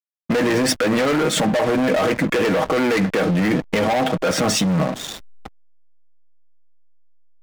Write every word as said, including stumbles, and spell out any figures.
Mais les Espagnols sont parvenus à récupérer leurs collègues perdus et rentrent à Saint-Simmons.